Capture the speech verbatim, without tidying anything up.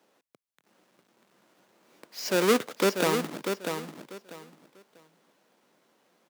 салют кто там